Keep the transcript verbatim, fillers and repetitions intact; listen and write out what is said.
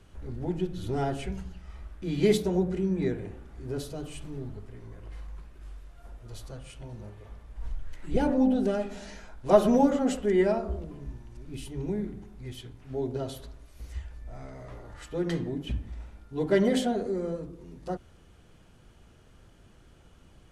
будет значим. И есть тому примеры, и достаточно много примеров. Достаточно много. Я буду, да. Возможно, что я и сниму, если Бог даст, что-нибудь. Но, конечно, так